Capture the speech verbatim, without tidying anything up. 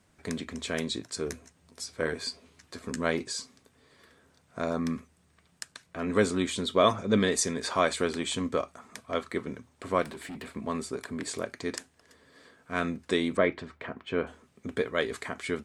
and you can change it to, to various different rates. Um, and resolution as well. At the minute it's in its highest resolution, but I've given provided a few different ones that can be selected. And the rate of capture, the bit rate of capture of